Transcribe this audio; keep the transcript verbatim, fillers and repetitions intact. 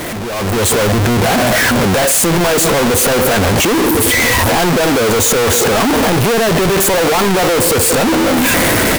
The obvious way to do that, but that sigma is called the self-energy, and then there's a source term, and here I did it for a one-level system.